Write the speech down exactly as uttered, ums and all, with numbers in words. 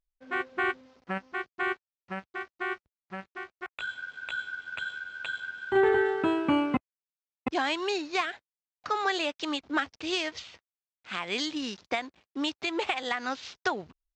Jag är Mia. Kom och lek i mitt matthus. Här är liten, mittemellan och stor.